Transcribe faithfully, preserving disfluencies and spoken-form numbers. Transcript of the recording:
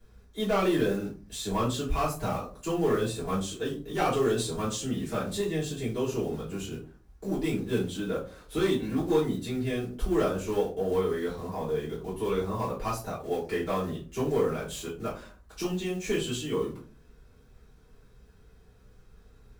意大利人喜欢吃 pasta， 中国人喜欢吃，哎，亚洲人喜欢吃米饭，这件事情都是我们就是固定认知的。所以如果你今天突然说，哦，我有一个很好的一个，我做了一个很好的 pasta， 我给到你中国人来吃，那中间确实是有